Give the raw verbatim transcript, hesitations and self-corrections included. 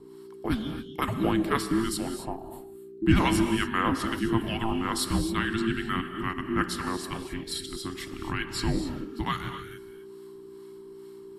I, I don't mind casting this on Carl. He does only a mass, and if you have all the mass spells, now you're just giving that, that extra mass spell haste, essentially, right? So, so I,